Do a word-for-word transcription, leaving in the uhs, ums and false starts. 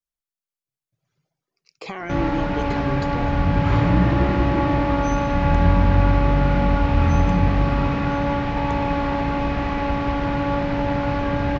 Karen will not be coming today.